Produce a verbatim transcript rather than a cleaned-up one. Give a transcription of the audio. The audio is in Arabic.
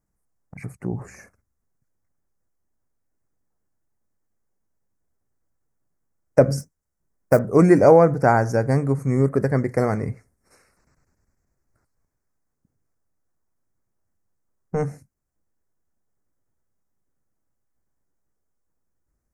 ما شفتوش. طب طب قول لي الاول بتاع ذا جانج اوف نيويورك ده كان بيتكلم عن ايه؟ هم.